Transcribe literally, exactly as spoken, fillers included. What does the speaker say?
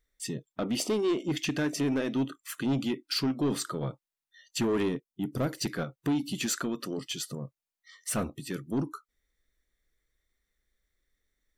Объяснение их читатели найдут в книге Шульговского «Теория и практика поэтического творчества. Санкт-Петербург.